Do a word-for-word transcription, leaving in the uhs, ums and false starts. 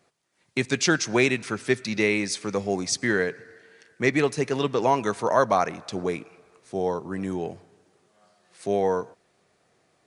If the church waited for fifty days for the Holy Spirit, maybe it'll take a little bit longer for our body to wait for renewal, for